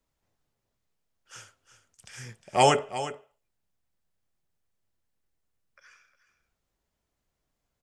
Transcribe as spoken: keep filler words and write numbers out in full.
Ahora, ahora,